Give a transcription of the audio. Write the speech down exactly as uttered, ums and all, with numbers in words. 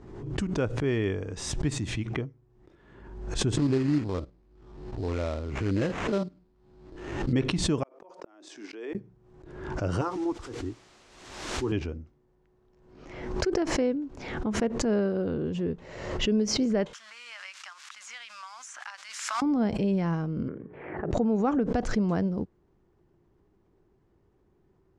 tout à fait spécifiques. Ce sont des livres pour la jeunesse, mais qui se rapportent à un sujet rarement traité pour les jeunes. Tout à fait. En fait, euh, je, je me suis attelée avec un plaisir immense à défendre et à, à promouvoir le patrimoine